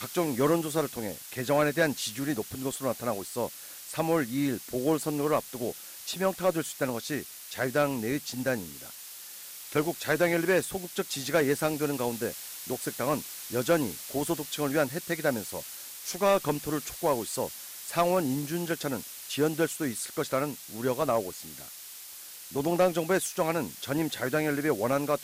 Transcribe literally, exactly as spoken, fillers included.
각종 여론조사를 통해 개정안에 대한 지지율이 높은 것으로 나타나고 있어 삼월 이일 보궐선거를 앞두고 치명타가 될 수 있다는 것이 자유당 내의 진단입니다. 결국 자유당 연립의 소극적 지지가 예상되는 가운데 녹색당은 여전히 고소득층을 위한 혜택이라면서 추가 검토를 촉구하고 있어 상원 인준 절차는 지연될 수도 있을 것이라는 우려가 나오고 있습니다. 노동당 정부에 수정하는 전임 자유당 연립의 원안과